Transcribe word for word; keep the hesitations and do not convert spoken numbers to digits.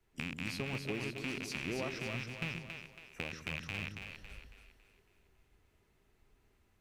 E isso é uma coisa que assim, eu acho muito. Eu acho muito.